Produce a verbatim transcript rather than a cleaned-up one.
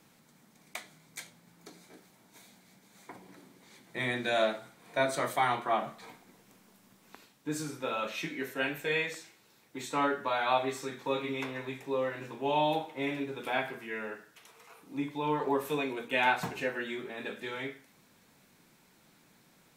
And uh, that's our final product. This is the shoot your friend phase. We start by obviously plugging in your leaf blower into the wall and into the back of your leaf blower, or filling it with gas, whichever you end up doing.